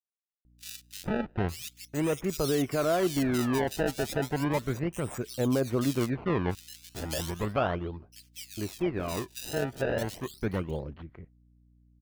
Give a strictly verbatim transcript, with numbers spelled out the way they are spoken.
Una tipa dei Caraibi mi ha tolto centomila pesicas e mezzo litro di sole. È meglio del Valium. Le spiegò con forze pedagogiche.